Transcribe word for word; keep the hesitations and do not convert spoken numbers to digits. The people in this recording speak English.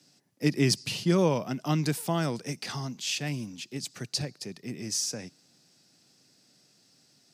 It is pure and undefiled. It can't change. It's protected. It is safe.